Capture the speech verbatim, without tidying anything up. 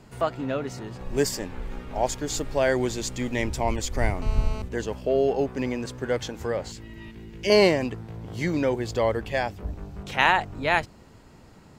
fucking notices. Listen, Oscar's supplier was this dude named Thomas Crown. There's a whole opening in this production for us. And you know his daughter, Catherine. Cat? Yeah.